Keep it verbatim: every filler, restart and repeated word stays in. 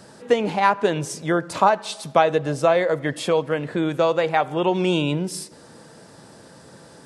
Thing happens, you're touched by the desire of your children who, though they have little means,